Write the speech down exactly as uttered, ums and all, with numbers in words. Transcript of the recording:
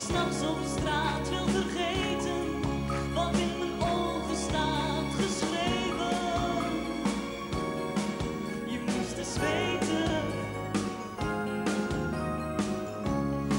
S'nachts op straat wil vergeten wat in mijn ogen staat geschreven. Je moest eens weten.